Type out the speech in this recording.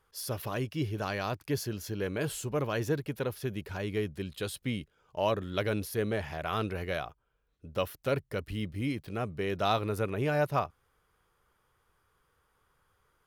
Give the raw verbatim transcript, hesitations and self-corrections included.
صفائی کی ہدایات کے سلسلے میں سپروائزر کی طرف سے دکھائی گئی دلچسپی اور لگن سے میں حیران رہ گیا۔ دفتر کبھی بھی اتنا بے داغ نظر نہیں آیا تھا!